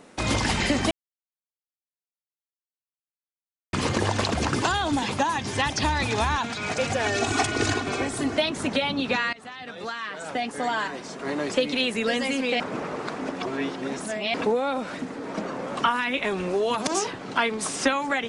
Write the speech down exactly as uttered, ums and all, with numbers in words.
Oh my God, does that tire you out? It does. Listen, thanks again, you guys. I had a blast. Thanks a lot. Very nice. Take it easy, Lindsay. Whoa. I am warped. I'm so ready.